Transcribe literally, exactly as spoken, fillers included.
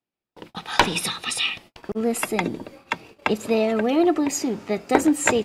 a police officer. Listen, if they're wearing a blue suit that doesn't say